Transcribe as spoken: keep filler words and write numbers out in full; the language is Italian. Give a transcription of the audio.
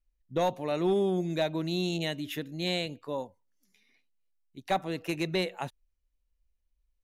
Dopo la lunga agonia di Chernenko, il capo del K G B ha